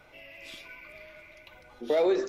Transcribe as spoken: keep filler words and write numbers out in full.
Bro, it's